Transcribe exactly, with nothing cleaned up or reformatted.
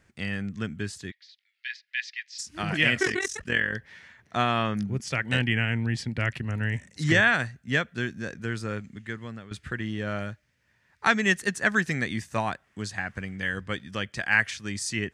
and Limp Bizkit's Bizkit's uh, yes. antics there. Um, Woodstock ninety-nine recent documentary. It's yeah, good. Yep. There, there's a good one that was pretty. Uh, I mean, it's it's everything that you thought was happening there, but like to actually see it